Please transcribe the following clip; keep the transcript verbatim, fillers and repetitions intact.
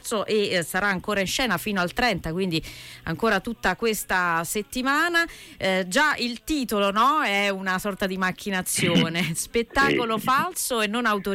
e eh, sarà ancora in scena fino al trenta, quindi ancora tutta questa settimana. Eh, già il titolo, no, è una sorta di macchinazione, spettacolo falso e non autorizzato